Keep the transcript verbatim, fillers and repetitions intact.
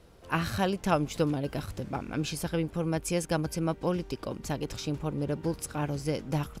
ახალი თავმჯდომარე გახდება. Ამის შესახებ ინფორმაციას გამოცემა პოლიტიკომ საკითხში ინფორმირებულ წყაროზე